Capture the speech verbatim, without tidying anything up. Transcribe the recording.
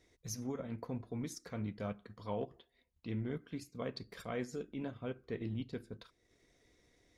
Es wurde ein Kompromisskandidat gebraucht, der möglichst weite Kreise innerhalb der Elite vertrat.